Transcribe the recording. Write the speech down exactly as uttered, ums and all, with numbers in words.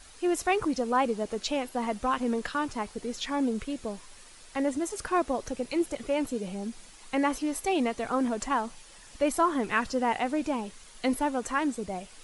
He was frankly delighted at the chance that had brought him in contact with these charming people, and as Missus Carbolt took an instant fancy to him, and as he was staying at their own hotel, they saw him after that every day, and several times a day.